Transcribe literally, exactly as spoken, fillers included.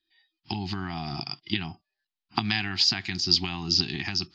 over, uh, you know, a matter of seconds, as well as it has a